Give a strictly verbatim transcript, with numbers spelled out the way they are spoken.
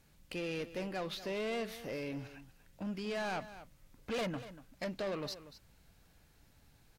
que tenga usted eh, un día pleno en todos los